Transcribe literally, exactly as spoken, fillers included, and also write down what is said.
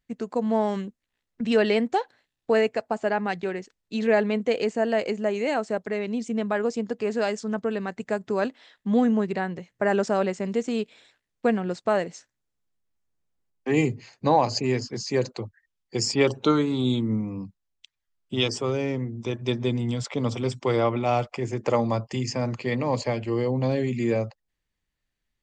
actitud como violenta puede ca- pasar a mayores. Y realmente esa la- es la idea, o sea, prevenir. Sin embargo, siento que eso es una problemática actual muy, muy grande para los adolescentes y, bueno, los padres. Sí, no, así es, es cierto. Es cierto y, mm, y eso de, de, de- de niños que no se les puede hablar, que se traumatizan, que no, o sea, yo veo una debilidad